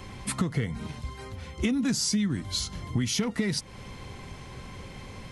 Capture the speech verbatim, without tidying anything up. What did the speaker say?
Cooking. In this series, we showcase